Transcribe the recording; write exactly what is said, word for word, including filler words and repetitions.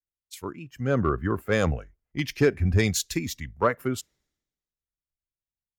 It's for each member of your family. Each kit contains tasty breakfast,